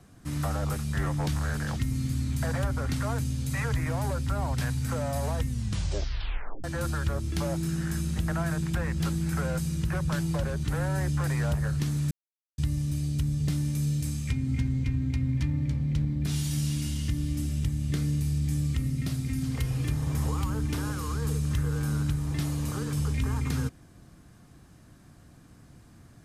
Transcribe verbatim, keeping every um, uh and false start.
Oh, that looks beautiful, clear deal. It has a stark beauty all its own. It's uh, like the desert of uh, the United States. It's uh, different, but it's very pretty out here.